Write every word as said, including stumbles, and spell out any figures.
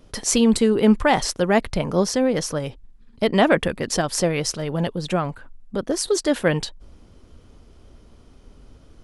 seemed to impress the rectangle seriously. It never took itself seriously when it was drunk, but this was different.